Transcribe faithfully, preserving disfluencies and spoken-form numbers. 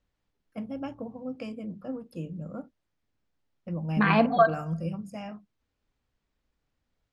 Em thấy bác cũng không có kê thêm một cái buổi chiều nữa, thì một ngày Mà mình em ngủ một ơi, lần thì không sao.